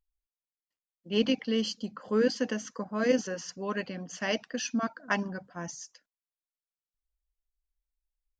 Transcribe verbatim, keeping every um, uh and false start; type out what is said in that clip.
Lediglich die Größe des Gehäuses wurde dem Zeitgeschmack angepasst.